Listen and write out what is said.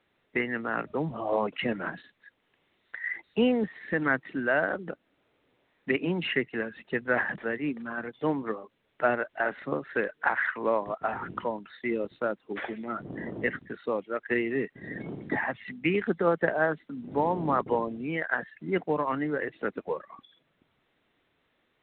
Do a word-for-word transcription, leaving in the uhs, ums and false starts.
بین مردم حاکم است. این سه مطلب به این شکل است که رهبری مردم را بر اساس اخلاق، احکام، سیاست، حکومت، اقتصاد و غیره تطبیق داده است با مبانی اصلی قرآنی و اصالت قرآن.